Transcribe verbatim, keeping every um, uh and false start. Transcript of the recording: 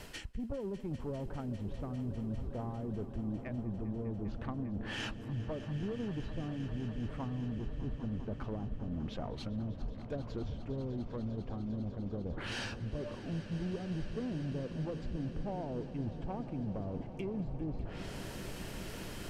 People are looking for all kinds of signs in the sky that the end of the world is coming, but really the signs would be found with systems that collapse on themselves, and that's, that's a story for another time. We're not going to go there. But we understand that what Saint Paul is talking about is this